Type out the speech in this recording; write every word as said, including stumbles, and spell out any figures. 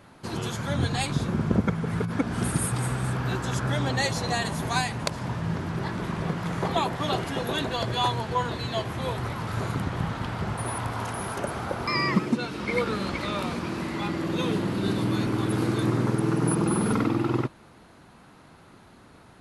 It's discrimination. It's discrimination at its finest. I'm gonna pull up to the window if y'all gonna order me no food. I'm trying to order uh, my food and then nobody come to the window.